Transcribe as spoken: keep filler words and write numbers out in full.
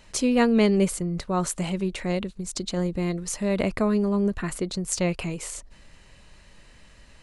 Two young men listened whilst the heavy tread of Mister Jellyband was heard echoing along the passage and staircase.